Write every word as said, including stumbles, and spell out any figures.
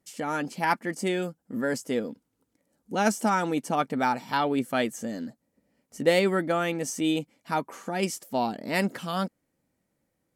John chapter two, verse two. Last time we talked about how we fight sin. Today we're going to see how Christ fought and conquered.